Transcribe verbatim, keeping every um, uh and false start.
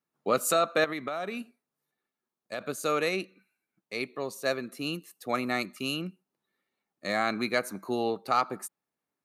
What's up, everybody? Episode eight, April seventeenth, twenty nineteen. And we got some cool topics